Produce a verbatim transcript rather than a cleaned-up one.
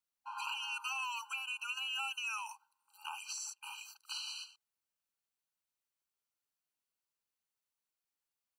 All ready to lay on you. Nice.